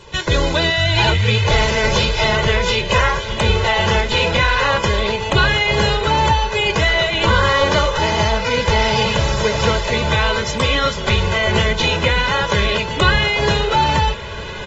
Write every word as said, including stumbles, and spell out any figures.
Happy energy, energy got me, energy got me. Milo every day, Milo every day. With your three balanced meals, be energy got me.